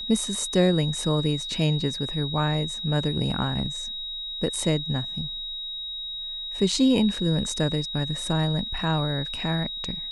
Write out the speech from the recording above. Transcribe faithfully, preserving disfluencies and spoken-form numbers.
Missus Sterling saw these changes with her wise, motherly eyes, but said nothing, for she influenced others by the silent power of character